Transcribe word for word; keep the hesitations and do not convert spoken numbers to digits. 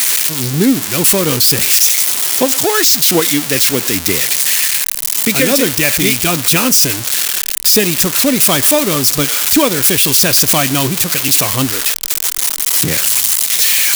Nude, no photo sticks. Of course, it's what you. That's what they did. Because another deputy, Doug Johnson, said he took forty-five photos, but two other officials testified no, he took at least one hundred. Yeah.